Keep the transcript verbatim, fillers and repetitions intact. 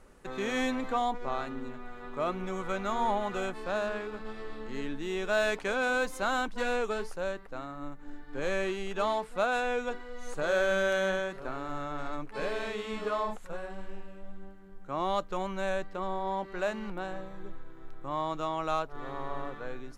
Une campagne comme nous venons de faire, il dirait que Saint-Pierre c'est un pays d'enfer, c'est un pays d'enfer. Quand on est en pleine mer, pendant la traversée,